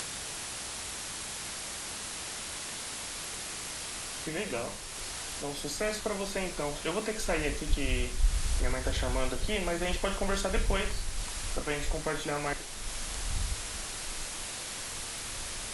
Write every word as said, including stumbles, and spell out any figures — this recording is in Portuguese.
Que legal. Então, sucesso pra você então. Eu vou ter que sair aqui que minha mãe tá chamando aqui, mas a gente pode conversar depois, pra gente compartilhar mais.